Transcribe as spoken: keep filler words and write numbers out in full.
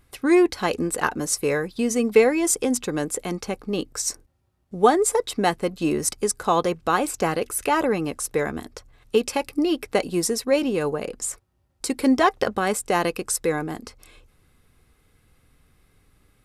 through Titan's atmosphere using various instruments and techniques. One such method used is called a bistatic scattering experiment, a technique that uses radio waves. To conduct a bistatic experiment,